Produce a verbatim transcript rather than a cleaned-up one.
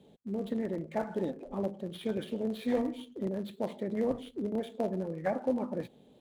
no generen cap dret a l'obtenció de subvencions en anys posteriors i no es poden al·legar com a present.